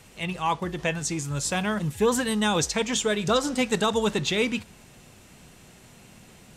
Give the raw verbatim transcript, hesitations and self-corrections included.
any awkward dependencies in the center, and fills it in now as Tetris Ready doesn't take the double with a J because